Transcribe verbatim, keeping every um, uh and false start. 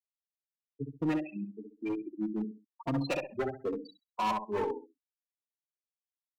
This connection is created using concept reference R role.